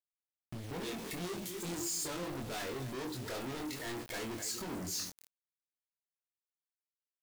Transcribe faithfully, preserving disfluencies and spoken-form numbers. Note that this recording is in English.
Buddy Creek is served by both government and private schools.